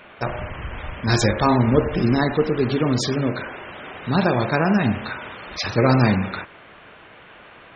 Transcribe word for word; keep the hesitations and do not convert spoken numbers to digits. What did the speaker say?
なぜパンを持っていないことで議論するのか、まだわからないのか、悟らないのか。